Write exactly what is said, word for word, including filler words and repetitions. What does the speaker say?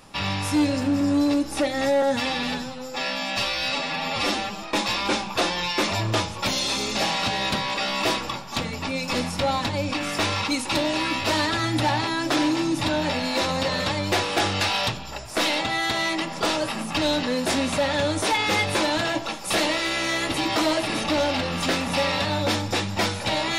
to town. Checking it twice, he's gonna find out who's naughty or nice. Santa Claus is coming to town. Santa, Santa Claus is coming to town.